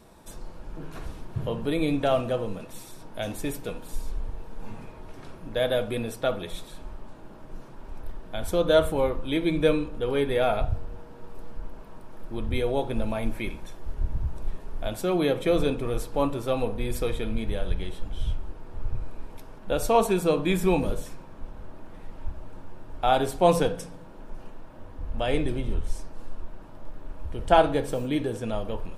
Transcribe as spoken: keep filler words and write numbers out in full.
of bringing down governments and systems that have been established. And so therefore, leaving them the way they are would be a walk in the minefield. And so we have chosen to respond to some of these social media allegations. The sources of these rumors are sponsored by individuals to target some leaders in our government.